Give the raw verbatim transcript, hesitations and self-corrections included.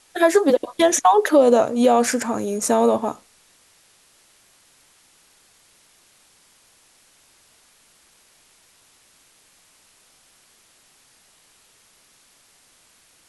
还是比较偏商科的医药市场营销的话。